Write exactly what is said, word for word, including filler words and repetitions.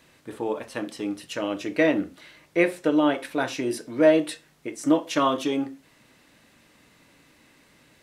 before attempting to charge again. If the light flashes red, it's not charging.